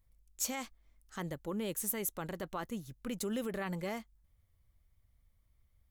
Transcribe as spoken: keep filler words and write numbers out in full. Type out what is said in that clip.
ச்சே, அந்த பொண்ணு எக்சர்சைஸ் பண்றத பார்த்து இப்படி ஜொள்ளு விடுறானுங்க.